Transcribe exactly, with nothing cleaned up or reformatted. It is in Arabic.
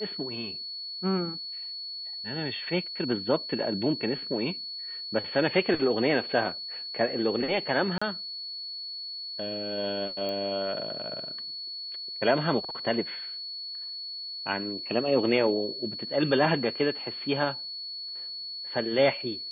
اسمه ايه؟ امم انا مش فاكر بالظبط الالبوم كان اسمه ايه، بس انا فاكر الاغنيه نفسها. كان الاغنيه كلامها آه كلامها مختلف عن كلام اي اغنيه، و- وبتتقال بلهجه كده تحسيها فلاحي